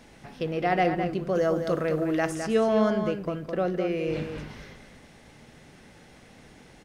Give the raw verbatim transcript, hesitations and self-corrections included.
generar algún tipo de autorregulación, de control de...